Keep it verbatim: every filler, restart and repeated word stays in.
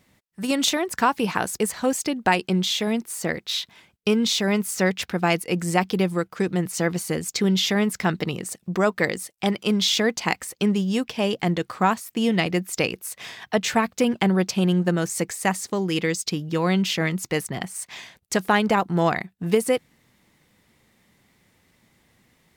The Insurance Coffee House is hosted by Insurance Search. Insurance Search provides executive recruitment services to insurance companies, brokers, and insurtechs in the U K and across the United States, attracting and retaining the most successful leaders to your insurance business. To find out more, visit